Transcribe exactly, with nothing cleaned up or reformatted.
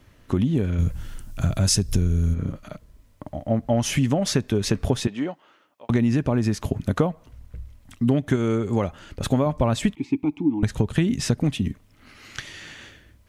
colis euh, à, à cette, euh, en, en suivant cette, cette procédure organisée par les escrocs, d'accord ? Donc euh, voilà, parce qu'on va voir par la suite que c'est pas tout dans l'escroquerie, ça continue.